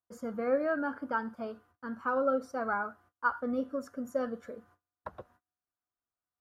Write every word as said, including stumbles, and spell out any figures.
Saverio Mercadante and Paolo Serrao at the Naples Conservatory.